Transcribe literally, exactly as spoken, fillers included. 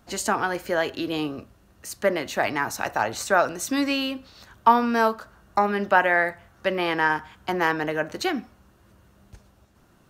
just don't really feel like eating spinach right now, so I thought I'd just throw it in the smoothie. Almond milk, almond butter, banana, and then I'm gonna go to the gym.